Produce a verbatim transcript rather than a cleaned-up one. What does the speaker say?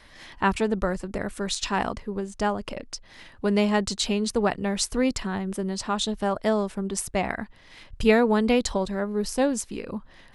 after the birth of their first child, who was delicate, when they had to change the wet nurse three times and Natasha fell ill from despair. Pierre one day told her of Rousseau's view.